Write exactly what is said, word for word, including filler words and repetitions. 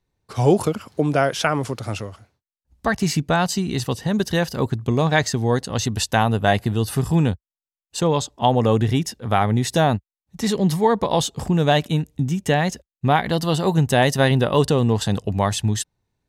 hoger om daar samen voor te gaan zorgen. Participatie is wat hem betreft ook het belangrijkste woord als je bestaande wijken wilt vergroenen. Zoals Almelo de Riet, waar we nu staan. Het is ontworpen als groene wijk in die tijd, maar dat was ook een tijd waarin de auto nog zijn opmars moest.